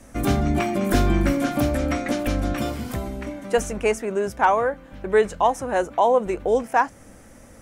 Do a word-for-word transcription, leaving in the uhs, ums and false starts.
Just in case we lose power, the bridge also has all of the old fast